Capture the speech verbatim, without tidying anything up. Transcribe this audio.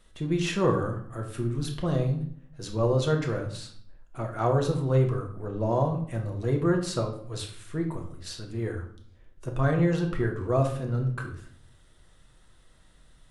To be sure, our food was plain, as well as our dress. Our hours of labor were long, and the labor itself was frequently severe. The pioneers appeared rough and uncouth.